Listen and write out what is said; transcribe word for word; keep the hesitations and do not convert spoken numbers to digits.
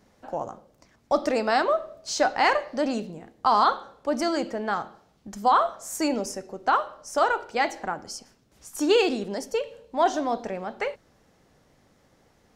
кола. Отримаємо, що r дорівнює а поділити на два синуси кута сорок п'ять градусів. З цієї рівності можемо отримати